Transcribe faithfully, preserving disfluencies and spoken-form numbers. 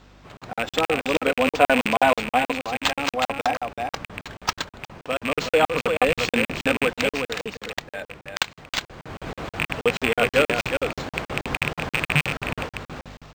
I shot it a little bit one time with Mile and Miles was in town a while back, out back. But mostly off of the pitch and never with never with taste like that. Yeah. We'll see how it goes.